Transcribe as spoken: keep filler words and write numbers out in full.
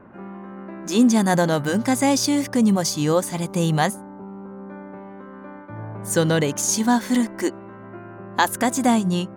神社などの文化財修復にも使用されています。その歴史は古く、飛鳥時代に